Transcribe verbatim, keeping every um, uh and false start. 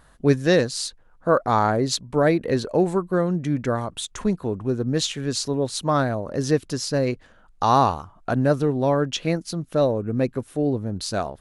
With this, her eyes, bright as overgrown dewdrops, twinkled with a mischievous little smile, as if to say, "Ah, another large, handsome fellow to make a fool of himself."